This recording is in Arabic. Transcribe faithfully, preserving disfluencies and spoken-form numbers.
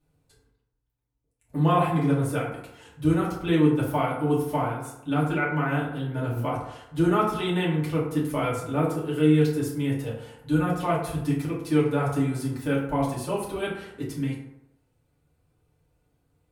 وما راح نقدر نساعدك. Do not play with the file with files. لا تلعب مع الملفات. Do not rename encrypted files. لا تغير تسميتها. Do not try to decrypt your data using third-party software. It may